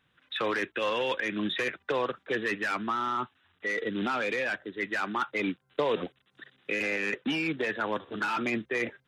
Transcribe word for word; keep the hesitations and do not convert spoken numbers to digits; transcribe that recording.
sobre todo en un sector que se llama, eh, en una vereda que se llama El Toro. Eh, y desafortunadamente